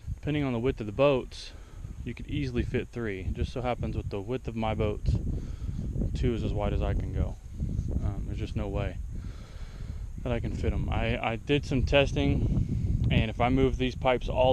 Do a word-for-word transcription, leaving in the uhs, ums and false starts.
Depending on the width of the boats, you could easily fit three. It just so happens with the width of my boats, two is as wide as I can go. Um, there's just no way that I can fit them. I, I did some testing, and if I move these pipes all